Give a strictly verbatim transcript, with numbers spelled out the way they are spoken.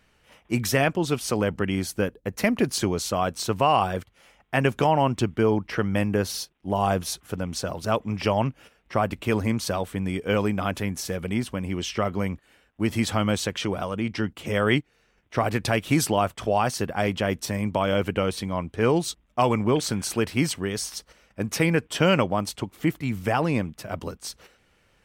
Examples of celebrities that attempted suicide survived and have gone on to build tremendous lives for themselves. Elton John tried to kill himself in the early nineteen seventies when he was struggling with his homosexuality. Drew Carey tried to take his life twice at age eighteen by overdosing on pills. Owen Wilson slit his wrists, and Tina Turner once took fifty Valium tablets.